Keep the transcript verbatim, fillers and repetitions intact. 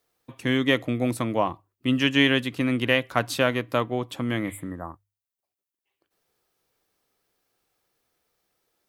교육의 공공성과 민주주의를 지키는 길에 같이 하겠다고 천명했습니다.